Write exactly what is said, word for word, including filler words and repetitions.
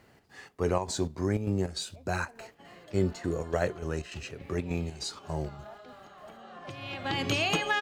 but also bringing us back into a right relationship, bringing us home.